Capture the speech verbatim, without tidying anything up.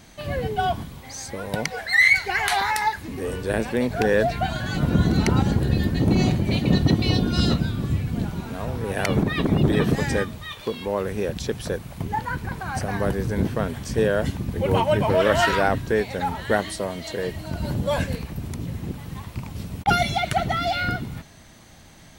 So, danger has been cleared. Now we have barefooted footballer here, chips it. Somebody's in front here. The goalkeeper rushes after it and grabs onto it.